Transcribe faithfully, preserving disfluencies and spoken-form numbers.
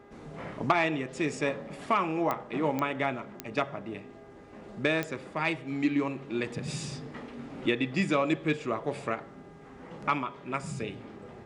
Oba ne yete se fan wo a e yo man Ghana ejapade be se five million liters. Ye the diesel ni petrol akofra ama na say